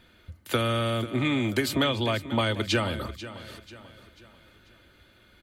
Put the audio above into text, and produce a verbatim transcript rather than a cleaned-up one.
Uh, mm, this smells like my vagina.